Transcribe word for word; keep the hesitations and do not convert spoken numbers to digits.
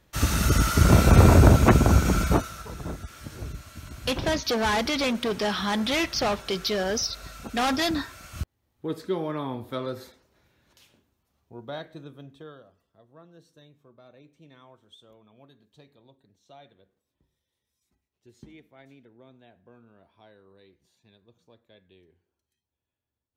It was divided into the hundreds of digits. Northern. What's going on, fellas? We're back to the Ventura. I've run this thing for about eighteen hours or so, and I wanted to take a look inside of it to see if I need to run that burner at higher rates, and it looks like I do.